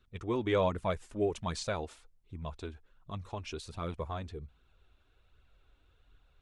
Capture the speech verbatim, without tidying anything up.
"It will be odd if I thwart myself," he muttered, unconscious that I was behind him.